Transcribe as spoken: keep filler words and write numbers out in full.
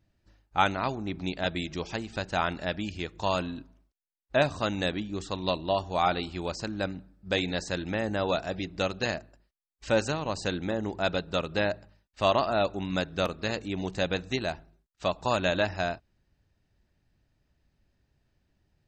عن عون بن أبي جحيفة عن أبيه قال: آخى النبي صلى الله عليه وسلم بين سلمان وأبي الدرداء، فزار سلمان أبا الدرداء فرأى أم الدرداء متبذلة، فقال لها: